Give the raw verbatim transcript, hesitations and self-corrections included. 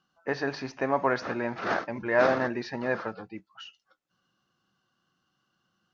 Es el sistema por excelencia empleado en el diseño de prototipos.